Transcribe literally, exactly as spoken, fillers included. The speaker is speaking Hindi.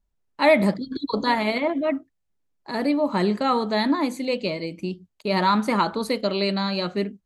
अरे ढक्कन तो होता है बट, अरे वो हल्का होता है ना, इसलिए कह रही थी कि आराम से हाथों से कर लेना, या फिर